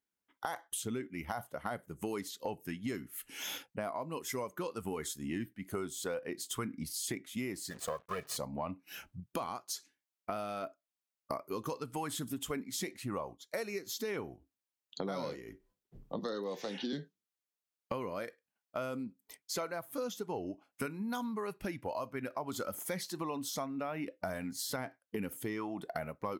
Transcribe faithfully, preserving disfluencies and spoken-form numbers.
absolutely have to have the voice of the youth. Now, I'm not sure I've got the voice of the youth because uh, it's twenty-six years since I've bred someone, but uh, I've got the voice of the twenty-six-year-olds. Elliot Steele, hello. How are you? I'm very well, thank you. All right. Um, so now, first of all, the number of people I've been, I was at a festival on Sunday and sat in a field and a bloke